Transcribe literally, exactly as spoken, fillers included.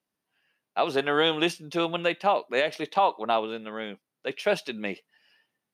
I was in the room listening to them when they talked. They actually talked when I was in the room. They trusted me.